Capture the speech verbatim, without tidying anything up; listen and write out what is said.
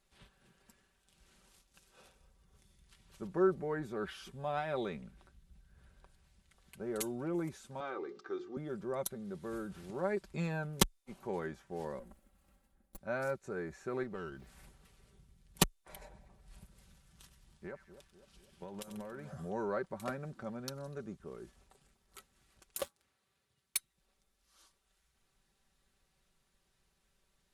The bird boys are smiling. They are really smiling because we are dropping the birds right in decoys for them. That's a silly bird. Yep. Well done, Marty. More right behind them coming in on the decoys.